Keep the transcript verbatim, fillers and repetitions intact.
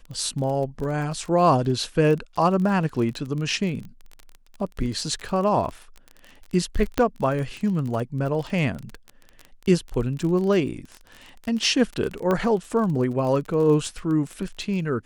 A small brass rod is fed automatically to the machine. A piece is cut off, is picked up by a human-like metal hand, is put into a lathe, and shifted or held firmly while it goes through fifteen or